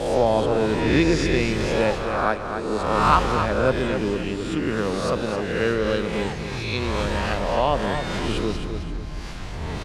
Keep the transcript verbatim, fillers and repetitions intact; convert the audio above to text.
all the biggest things that I, I was opposite had nothing to do with being a superhero. It was something that was very relatable to anyone that had a father, which was